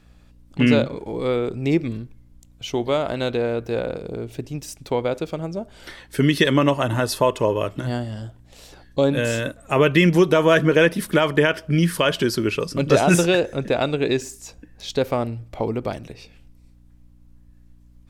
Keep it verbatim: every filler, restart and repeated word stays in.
Unser mhm. äh, Nebenschober, einer der, der äh, verdientesten Torwärter von Hansa. Für mich ja immer noch ein H S V-Torwart, ne? Ja, ja. Und äh, aber den, da war ich mir relativ klar, der hat nie Freistöße geschossen. Und, der andere, und der andere ist Stefan Paule Beinlich.